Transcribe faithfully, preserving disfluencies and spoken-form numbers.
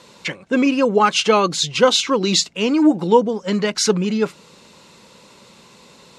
The media watchdog's just released annual global index of media